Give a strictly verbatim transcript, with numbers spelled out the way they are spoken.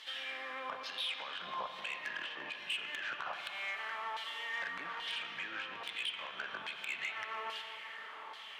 But this wasn't what made the decision so difficult. A gift for music is only the beginning.